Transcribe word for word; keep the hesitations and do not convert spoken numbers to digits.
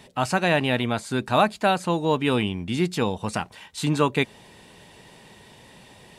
阿佐ヶ谷にあります川北総合病院理事長補佐心臓血